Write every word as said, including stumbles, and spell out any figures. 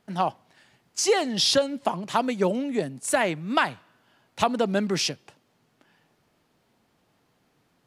好，健身房他们永远在卖他们的 membership。